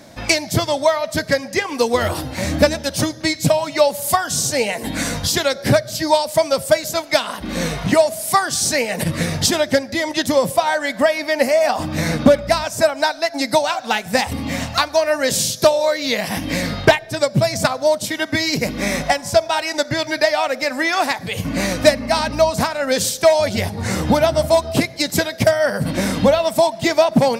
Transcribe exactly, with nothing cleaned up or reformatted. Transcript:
into the world to condemn the world. Because if the truth be told, your first sin should have cut you off from the face of God. Your first sin should have condemned you to a fiery grave in hell. But God said, I'm not letting you go out like that. I'm going to restore you back to the place I want you to be. And somebody in the building today ought to get real happy that God knows how to restore you. When other folk kick you to the curb, when other folk give up on